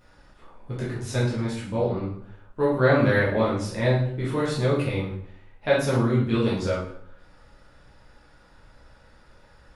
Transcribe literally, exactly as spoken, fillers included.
With the consent of Mister Bolton, broke ground there at once, and, before snow came, had some rude buildings up.